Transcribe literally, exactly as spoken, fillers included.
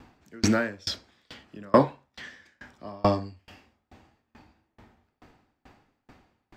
it was nice, you know. Um,